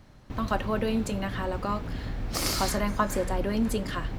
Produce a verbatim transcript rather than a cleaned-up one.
ต้องขอโทษด้วยจริงๆนะคะแล้วก็ขอแสดงความเสียใจด้วยจริงๆค่ะ